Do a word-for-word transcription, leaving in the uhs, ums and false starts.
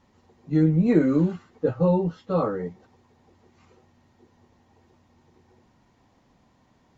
You knew the whole story.